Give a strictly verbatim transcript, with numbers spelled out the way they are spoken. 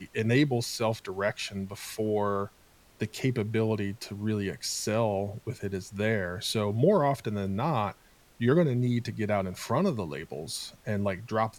enable self-direction before the capability to really excel with it is there. So more often than not, you're going to need to get out in front of the labels and like drop